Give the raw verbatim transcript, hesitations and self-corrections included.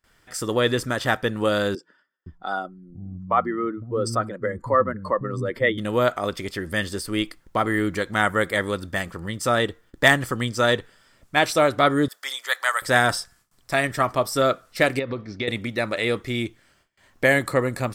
So the way this match happened was um, Bobby Roode was talking to Baron Corbin. Corbin was like, hey, you know what? I'll let you get your revenge this week. Bobby Roode, Drake Maverick, everyone's banned from ringside. Banned from ringside. Match starts. Bobby Roode's beating Drake Maverick's ass. Titantron pops up. Chad Gable is getting beat down by A O P. Baron Corbin comes